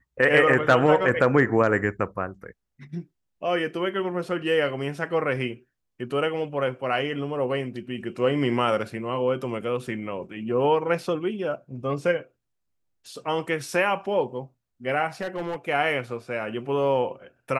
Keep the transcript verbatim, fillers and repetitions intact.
Eh, El eh, profesor estamos, está co- estamos iguales en esta parte. Oye, tú ves que el profesor llega, comienza a corregir, y tú eres como por, por ahí el número veinte y pico, y tú ahí, mi madre, si no hago esto me quedo sin nota. Y yo resolvía, entonces, s- aunque sea poco, gracias como que a eso, o sea, yo puedo